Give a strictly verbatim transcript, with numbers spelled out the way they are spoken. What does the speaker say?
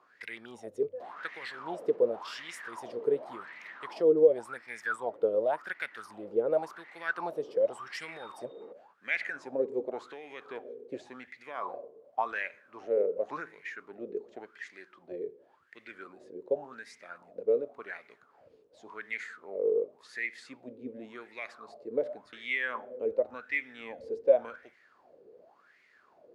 три місяці. Також у місті понад шість тисяч укриттів. Якщо у Львові зникне зв'язок та електрика, то з львів'янами спілкуватимуться через гучномовці. Мешканці можуть використовувати ті ж самі підвали, але дуже важливо, щоб люди хоча б пішли туди, подивилися, в якому вони стані, навели порядок. Сьогодні ж всі, всі будівлі є у власності мешканців. Є альтернативні системи